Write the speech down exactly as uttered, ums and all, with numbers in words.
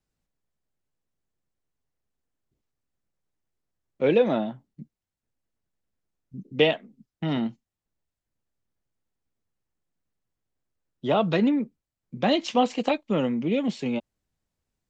Öyle mi? Be hmm. Ya benim ben hiç maske takmıyorum biliyor musun ya?